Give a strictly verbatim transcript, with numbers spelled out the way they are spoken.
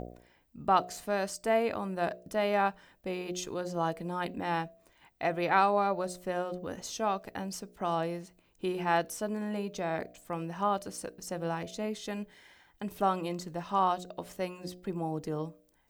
Buck's first day on the Daya beach was like a nightmare. Every hour was filled with shock and surprise. He had suddenly jerked from the heart of civilization and flung into the heart of things primordial.